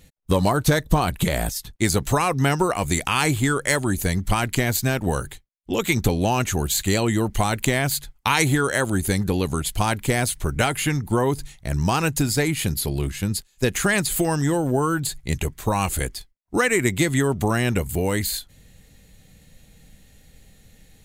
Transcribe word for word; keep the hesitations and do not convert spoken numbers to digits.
The MarTech Podcast is a proud member of the I Hear Everything Podcast Network. Looking to launch or scale your podcast? I Hear Everything delivers podcast production, growth, and monetization solutions that transform your words into profit. Ready to give your brand a voice?